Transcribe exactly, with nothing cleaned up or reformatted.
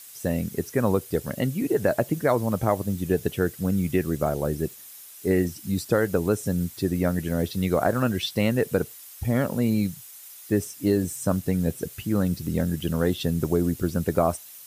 saying it's going to look different. And you did that. I think that was one of the powerful things you did at the church when you did revitalize it, is you started to listen to the younger generation. You go, I don't understand it, but apparently this is something that's appealing to the younger generation, the way we present the gospel.